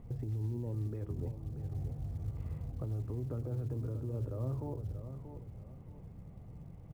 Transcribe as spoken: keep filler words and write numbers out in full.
se ilumina en verde. Cuando el producto alcanza temperatura de trabajo,